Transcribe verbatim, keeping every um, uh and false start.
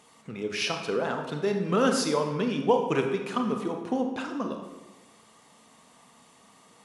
And you have shut her out, and then mercy on me, what would have become of your poor Pamela?